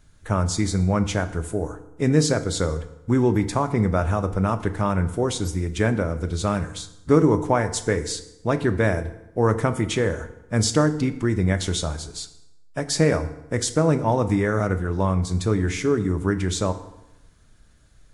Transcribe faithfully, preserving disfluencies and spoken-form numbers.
Panopticon Season one Chapter four. In this episode, we will be talking about how the Panopticon enforces the agenda of the designers. Go to a quiet space, like your bed, or a comfy chair, and start deep breathing exercises. Exhale, expelling all of the air out of your lungs until you're sure you have rid yourself